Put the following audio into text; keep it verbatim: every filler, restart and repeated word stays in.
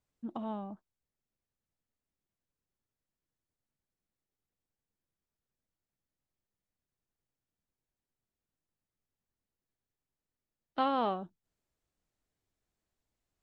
Aa, aa.